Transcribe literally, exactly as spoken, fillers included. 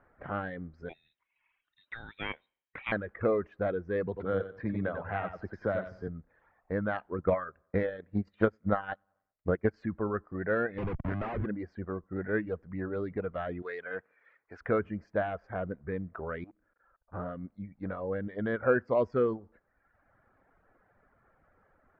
times and kind of coach that is able to, to you know, have success in in that regard. And he's just not like a super recruiter. And if you're not going to be a super recruiter, you have to be a really good evaluator. His coaching staffs haven't been great. Um, you, you know, and, and it hurts also